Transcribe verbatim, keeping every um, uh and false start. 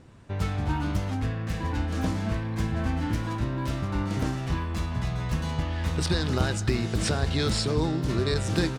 The spin lies deep inside your soul. It is the